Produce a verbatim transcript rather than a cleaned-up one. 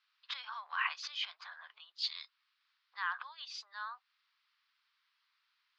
最后我还是选择了离职。那路易斯呢？